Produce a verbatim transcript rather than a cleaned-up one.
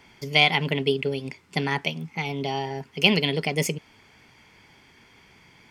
where I'm going to be doing the mapping. And uh, again, we're going to look at this.